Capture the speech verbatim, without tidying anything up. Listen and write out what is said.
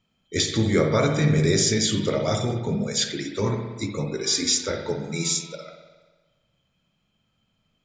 Estudio aparte merece su trabajo como escritor y congresista comunista.